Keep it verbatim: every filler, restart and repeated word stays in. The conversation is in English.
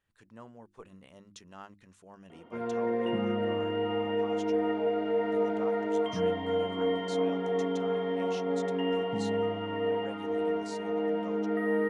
could no more put an end to nonconformity by tolerating a garb or posture than the doctors of Trent could have reconciled the Teutonic nations to the papacy by regulating the sale of indulgence.